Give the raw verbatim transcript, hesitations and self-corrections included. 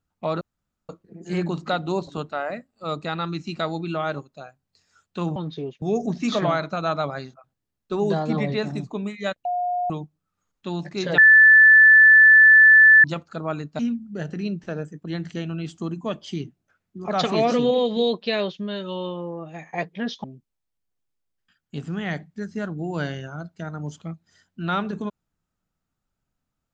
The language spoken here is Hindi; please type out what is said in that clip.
और एक उसका दोस्त होता है, अ, क्या नाम इसी का, वो भी लॉयर होता है। तो कौन सी उसमें? वो उसी का अच्छा, लॉयर था, दादा भाई का। तो वो उसकी दादा भाई का, डिटेल्स हाँ। इसको मिल जाती है, तो उसके अच्छा, जब्त करवा लेता है। बेहतरीन तरह से प्रेजेंट किया इन्होंने, स्टोरी को अच्छी है, वो अच्छा। काफी और अच्छी वो है। वो क्या उसमें वो एक्ट्रेस कौन? इसमें एक्ट्रेस यार वो है यार, क्या नाम उसका, नाम देखो